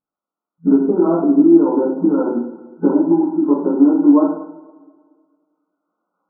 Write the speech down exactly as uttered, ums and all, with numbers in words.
Bestela, hiri hobertsioaren segundu guztiko segmentuak